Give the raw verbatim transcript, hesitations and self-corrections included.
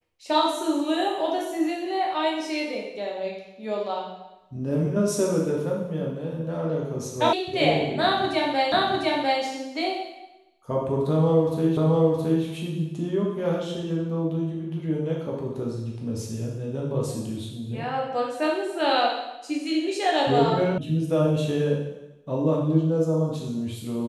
Şanssızlığı o da sizinle aynı şeye denk gelmek yola. Ne münasebet efendim ya, ne, ne alakası var? Tamam gitti. Ne yapacağım ben? Ne yapacağım ben şimdi? Kaporta ortaya, tamam ortaya hiçbir şey gittiği yok ya, her şey yerinde olduğu gibi duruyor. Ne kaportası gitmesi ya? Neden bahsediyorsunuz ya? Ya baksanıza çizilmiş araba. Görmüyorum, ikimiz de aynı şeye, Allah bilir ne zaman çizmiştir o.